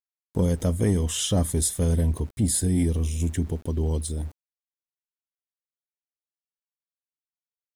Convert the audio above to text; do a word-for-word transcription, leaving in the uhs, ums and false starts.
Poeta wyjął z szafy swe rękopisy i rozrzucił po podłodze.